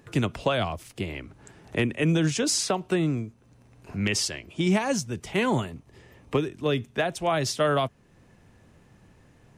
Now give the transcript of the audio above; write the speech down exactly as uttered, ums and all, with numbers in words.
in a playoff game. And and there's just something missing. He has the talent, but like that's why I started off